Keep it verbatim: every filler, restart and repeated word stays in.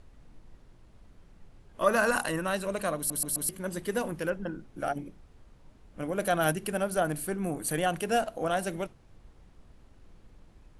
اه لا لا، يعني انا عايز اقول لك على بص بص بص نبذه كده، وانت لازم يعني، انا بقول لك انا هديك كده نبذه عن الفيلم سريعا كده، وانا عايزك برضه